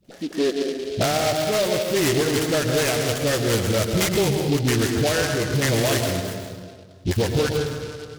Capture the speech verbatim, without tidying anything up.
Uh, so let's see, where do we start today? I'm going to start with uh, people who would be required to obtain a license before purchase.